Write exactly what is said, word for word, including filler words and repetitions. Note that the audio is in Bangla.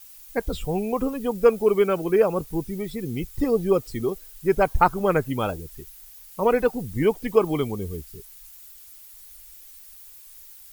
একটা সংগঠনে যোগদান করবে না বলে আমার প্রতিবেশীর মিথ্যে অজুহাত ছিল যে তার ঠাকুমা নাকি মারা গেছে। আমার এটা খুব বিরক্তিকর বলে মনে হয়েছে।